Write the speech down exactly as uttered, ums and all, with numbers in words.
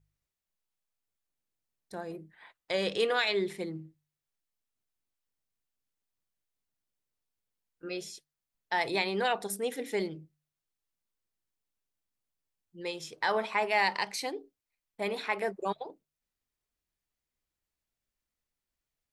طيب، آه ايه نوع الفيلم؟ ماشي. آه يعني نوع تصنيف الفيلم. ماشي، اول حاجة اكشن، تاني حاجة دراما.